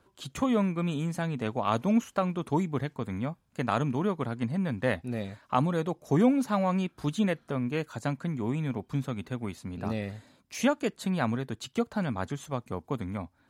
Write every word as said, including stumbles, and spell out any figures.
기초연금이 인상이 되고 아동수당도 도입을 했거든요. 나름 노력을 하긴 했는데 네. 아무래도 고용 상황이 부진했던 게 가장 큰 요인으로 분석이 되고 있습니다. 네. 취약계층이 아무래도 직격탄을 맞을 수밖에 없거든요.